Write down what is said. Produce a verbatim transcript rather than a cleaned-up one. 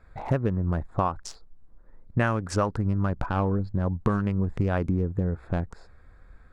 heaven in my thoughts, now exulting in my powers, now burning with the idea of their effects.